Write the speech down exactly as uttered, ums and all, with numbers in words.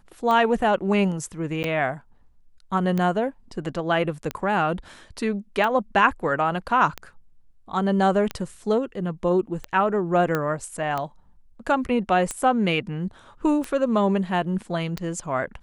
fly without wings through the air. On another, to the delight of the crowd, to gallop backward on a cock. On another, to float in a boat without a rudder or sail, accompanied by some maiden who for the moment had inflamed his heart.